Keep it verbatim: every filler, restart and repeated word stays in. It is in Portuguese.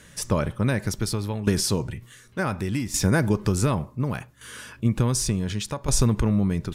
histórico, né? Que as pessoas vão ler sobre. Não é uma delícia, né? Gotosão? Não é. Então, assim, a gente tá passando por um momento